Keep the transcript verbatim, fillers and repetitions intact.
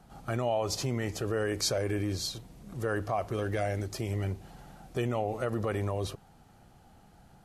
I know all his teammates are very excited. He's a very popular guy on the team, and they know, everybody knows